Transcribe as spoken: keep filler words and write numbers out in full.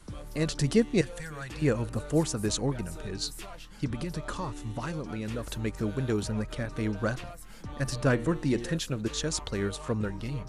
And to give me a fair idea of the force of this organ of his, he began to cough violently enough to make the windows in the cafe rattle, and to divert the attention of the chess players from their game.